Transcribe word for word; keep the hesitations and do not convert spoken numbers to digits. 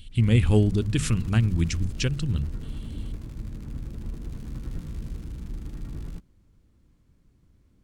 He may hold a different language with gentlemen.